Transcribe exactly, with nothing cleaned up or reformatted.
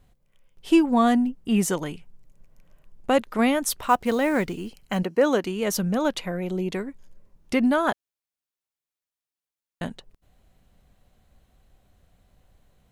He won easily. But Grant's popularity and ability as a military leader did not.